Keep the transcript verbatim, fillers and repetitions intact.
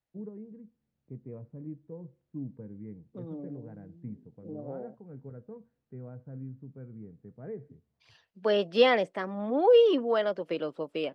Puro Ingrid, que te va a salir todo súper bien. Eso mm. te lo garantizo. Cuando no. lo hagas con el corazón, te va a salir súper bien. ¿Te parece? Pues, Jan, está muy buena tu filosofía.